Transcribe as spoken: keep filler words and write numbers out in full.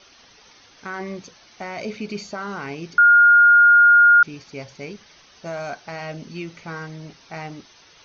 And uh, if you decide G C S E, so um, you can um,